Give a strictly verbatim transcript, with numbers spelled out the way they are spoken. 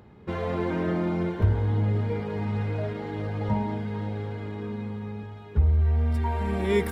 Take